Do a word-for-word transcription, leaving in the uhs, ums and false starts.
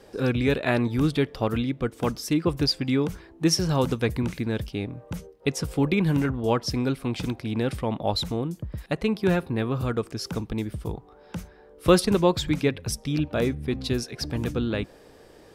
earlier and used it thoroughly, but for the sake of this video, this is how the vacuum cleaner came. It's a fourteen hundred watt single function cleaner from Osmone. I think you have never heard of this company before. First in the box we get a steel pipe which is expandable like